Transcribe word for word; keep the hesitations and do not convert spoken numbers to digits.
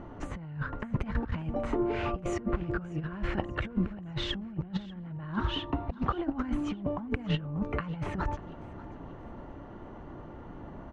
sœur, interprète, et ce pour les chorégraphes Claude Bonnachon et Benjamin Lamarche, une collaboration engageante à la sortie.